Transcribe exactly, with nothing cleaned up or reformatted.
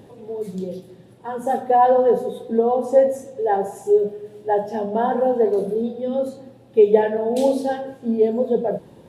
Muy bien. Han sacado de sus closets las, las chamarras de los niños que ya no usan y hemos repartido.